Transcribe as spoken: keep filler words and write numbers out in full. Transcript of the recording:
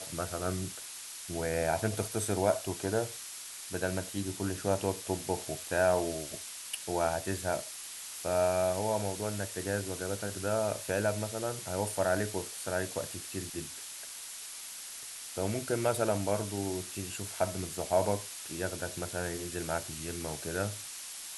مثلا. وعشان تختصر وقت وكده، بدل ما تيجي كل شوية تقعد تطبخ وبتاع و... وهتزهق. فهو موضوع انك تجهز وجباتك ده في علب مثلا هيوفر عليك ويختصر عليك وقت كتير جدا. فممكن مثلا برضو تشوف حد من صحابك ياخدك مثلا ينزل معاك الجيم وكده،